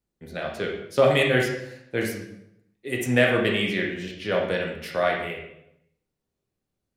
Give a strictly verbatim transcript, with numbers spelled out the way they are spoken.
now too. So, I mean, there's there's it's never been easier to just jump in and try game.